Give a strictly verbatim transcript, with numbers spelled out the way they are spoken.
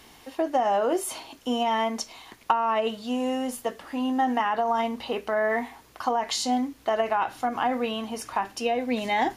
for those, and I use the Prima Madeline paper collection that I got from Irene, who's Crafty Irina.